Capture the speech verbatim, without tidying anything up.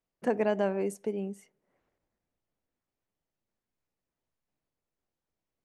Muito agradável a experiência.